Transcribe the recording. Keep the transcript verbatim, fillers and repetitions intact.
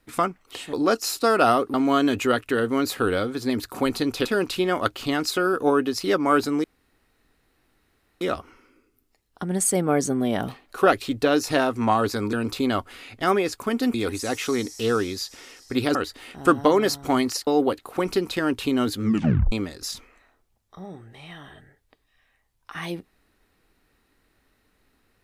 Fun. Let's start out. Someone, a director everyone's heard of. His name's Quentin Tarantino. A Cancer, or does he have Mars and Leo? I'm going to say Mars and Leo. Correct. He does have Mars and Tarantino. Almy, is Quentin Leo? He's actually an Aries, but he has Mars. For uh, bonus points, what Quentin Tarantino's name is. Oh, man. I...